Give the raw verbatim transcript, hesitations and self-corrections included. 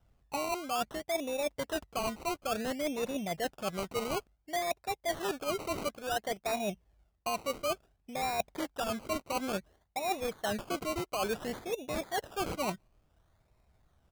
And मौके पर मेरा टिकट कैंसिल करने में मेरी मदद करने के लिए मैं आपका तहे दिल से शुक्रिया करता हूँ। ऑफिसर, मैं आपकी कैंसिल करने और रिफंड से जुड़ी पॉलिसी से बेहद खुश हूँ।